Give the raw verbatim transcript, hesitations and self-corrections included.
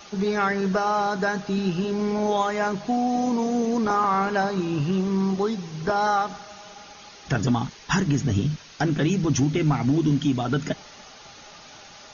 بعبادتهم ويكونون عليهم ضدا। तर्जमा, हरगिज नहीं, अनकरीब वो झूठे माबूद उनकी इबादत कर